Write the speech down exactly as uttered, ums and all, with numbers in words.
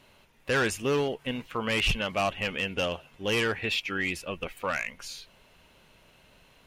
There is little information about him in the later histories of the Franks.